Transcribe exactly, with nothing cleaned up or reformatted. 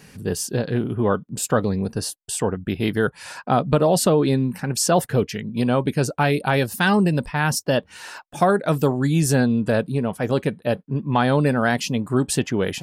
this, uh, who are struggling with this sort of behavior, uh, but also in kind of self-coaching, you know, because I, I have found in the past that part of the reason that, you know, if I look at, at my own interaction in group situations,